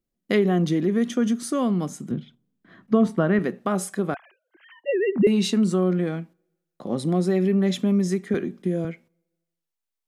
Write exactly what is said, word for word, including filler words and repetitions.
Eğlenceli ve çocuksu olmasıdır. Dostlar, evet, baskı var. Evet, değişim zorluyor. Kozmos evrimleşmemizi körüklüyor.